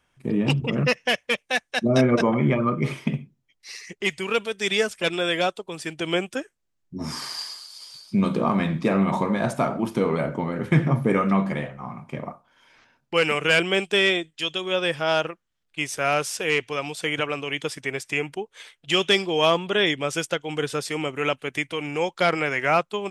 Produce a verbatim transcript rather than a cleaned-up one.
Qué bien, bueno, ya me lo comí, ya no que... ¿Y tú repetirías carne de gato conscientemente? Uf, no te voy a mentir, a lo mejor me da hasta gusto de volver a comer, pero, pero no creo, no, no, qué va. Bueno, realmente yo te voy a dejar, quizás eh, podamos seguir hablando ahorita si tienes tiempo. Yo tengo hambre y más esta conversación me abrió el apetito, no carne de gato,